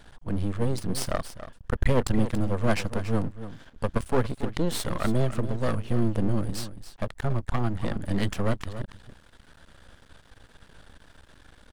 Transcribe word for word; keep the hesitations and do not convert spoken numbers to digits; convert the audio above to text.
when he raised himself, prepared to make another rush at the room. But before he could do so, a man from below, hearing the noise, had come upon him and interrupted him.